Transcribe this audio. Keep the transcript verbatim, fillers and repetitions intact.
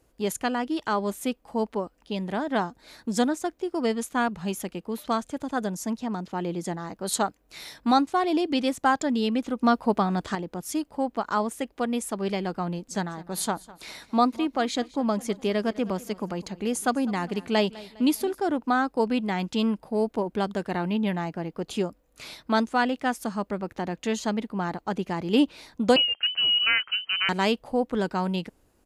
यसका लागि आवश्यक खोप केन्द्र र जनशक्तिको व्यवस्था भइसकेको स्वास्थ्य तथा जनसङ्ख्या मन्त्रालयले जनाएको छ। मन्त्रालयले विदेशबाट नियमित रूपमा खोप आउन थालेपछि खोप आवश्यक पर्ने सबैलाई लगाउने जनाएको छ। मन्त्री परिषदको मङ्सिर तेह्र गते बसेको बैठकले सबै नागरिकलाई निशुल्क रूपमा कोभिड नाइन्टिन खोप उपलब्ध गराउने निर्णय गरेको थियो। मन्त्रालयका सहप्रवक्ता डाक्टर समीर कुमार अधिकारीले लाई खोप लगाउने